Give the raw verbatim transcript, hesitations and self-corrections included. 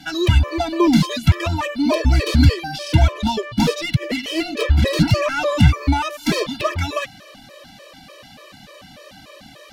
I like my moves, it's feel like my women. Short, low budget, and independent. I like my feel like I like